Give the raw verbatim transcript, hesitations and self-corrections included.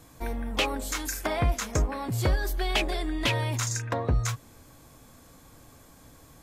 And won't you stay? Won't you spend the night?